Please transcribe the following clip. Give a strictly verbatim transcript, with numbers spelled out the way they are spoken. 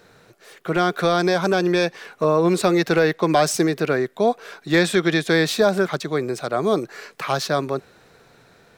그러나 그 안에 하나님의 음성이 들어있고 말씀이 들어있고 예수 그리스도의 씨앗을 가지고 있는 사람은 다시 한번